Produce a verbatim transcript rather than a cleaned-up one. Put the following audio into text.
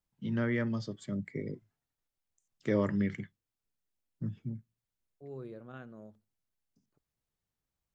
y no había más opción que, que dormirle. Ujú. Uy, hermano.